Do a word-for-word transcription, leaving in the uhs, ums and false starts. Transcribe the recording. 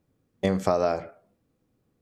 enfadar,